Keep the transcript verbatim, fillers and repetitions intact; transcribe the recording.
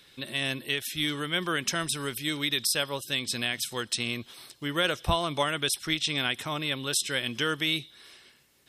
And if you remember, in terms of review, we did several things in Acts fourteen. We read of Paul and Barnabas preaching in Iconium, Lystra, and Derbe.